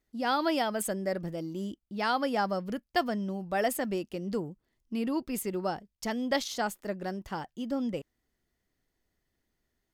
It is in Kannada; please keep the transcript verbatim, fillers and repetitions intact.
ಯಾವ ಯಾವ ಸಂದರ್ಭದಲ್ಲಿ ಯಾವ ಯಾವ ವೃತ್ತವನ್ನು ಬಳಸಬೇಕೆಂದು ನಿರೂಪಿಸಿರುವ ಛಂದಶ್ಶಾಸ್ತ್ರ ಗ್ರಂಥ ಇದೊಂದೇ.